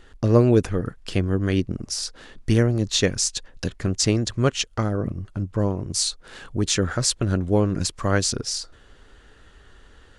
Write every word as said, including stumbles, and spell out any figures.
Along with her came her maidens, bearing a chest that contained much iron and bronze, which her husband had won as prizes.